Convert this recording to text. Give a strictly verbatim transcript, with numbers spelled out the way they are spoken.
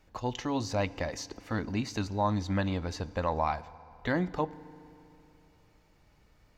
cultural zeitgeist for at least as long as many of us have been alive. During Pope